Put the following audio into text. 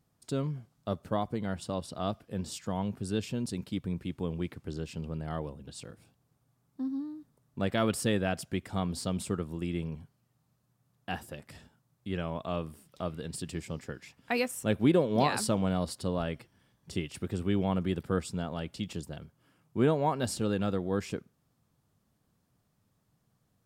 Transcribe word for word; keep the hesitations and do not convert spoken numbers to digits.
of propping ourselves up in strong positions and keeping people in weaker positions when they are willing to serve. Mm-hmm. Like, I would say that's become some sort of leading ethic, you know, of of the institutional church. I guess. Like, we don't want yeah. someone else to, like, teach because we want to be the person that, like, teaches them. We don't want necessarily another worship